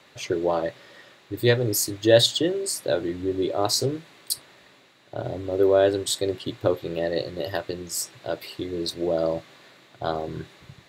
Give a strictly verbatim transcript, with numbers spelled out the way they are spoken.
Not sure why. If you have any suggestions, that would be really awesome. Um, otherwise, I'm just going to keep poking at it, and it happens up here as well. Um,